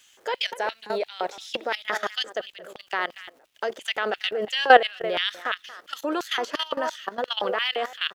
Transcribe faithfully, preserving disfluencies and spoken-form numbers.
ก็เดี๋ยวจะมีเอ่อที่คิดไว้นะคะก็จะมีเป็นโครงการเอ่อกิจกรรมแบบแอดเวนเจอร์อะไรแบบเนี้ยค่ะถ้าคุณลูกค้าชอบนะคะมาลองได้เลยค่ะ